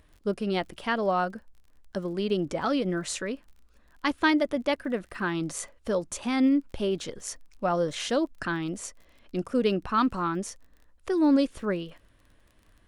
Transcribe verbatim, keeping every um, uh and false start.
Looking at the catalog of a leading dahlia nursery, I find that the decorative kinds fill ten pages, while the show kinds, including pompons, fill only three.